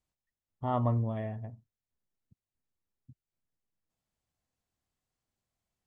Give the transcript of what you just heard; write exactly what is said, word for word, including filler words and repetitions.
हाँ मंगवाया है।